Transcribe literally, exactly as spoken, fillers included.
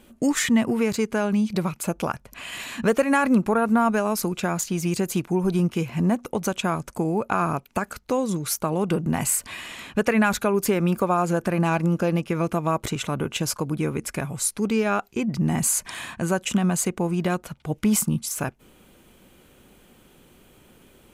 Už neuvěřitelných dvacet let. Veterinární poradna byla součástí Zvířecí půlhodinky hned od začátku a tak to zůstalo dodnes. Veterinářka Lucie Míková z veterinární kliniky Vltava přišla do českobudějovického studia i dnes. Začneme si povídat po písničce.